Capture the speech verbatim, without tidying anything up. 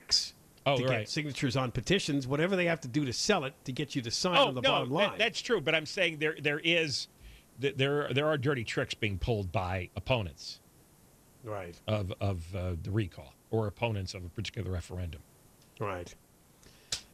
Oh, to right. get signatures on petitions, whatever they have to do to sell it to get you to sign oh, on the no, bottom line. That, that's true, but I'm saying there there is there there are dirty tricks being pulled by opponents, right, of of uh, the recall or opponents of a particular referendum, right.